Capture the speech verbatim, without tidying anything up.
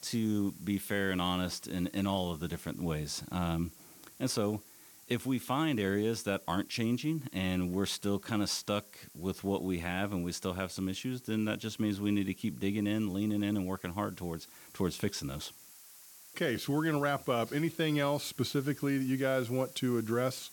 to be fair and honest in, in all of the different ways. Um, and so if we find areas that aren't changing and we're still kind of stuck with what we have and we still have some issues, then that just means we need to keep digging in, leaning in, and working hard towards towards fixing those. Okay, so we're going to wrap up. Anything else specifically that you guys want to address